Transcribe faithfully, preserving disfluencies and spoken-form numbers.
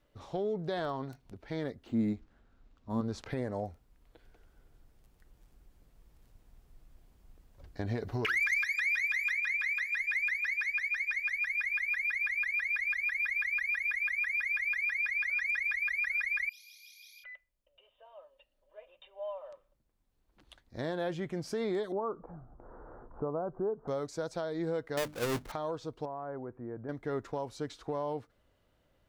Hold down the panic key on this panel and hit play. Disarmed, ready to arm. And as you can see, it worked. So that's it, folks. That's how you hook up a power supply with the Ademco twelve six twelve.